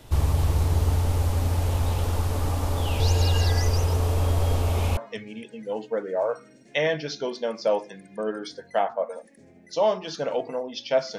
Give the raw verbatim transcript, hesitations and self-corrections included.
Immediately knows where they are and just goes down south and murders the crap out of them. So I'm just going to open all these chests and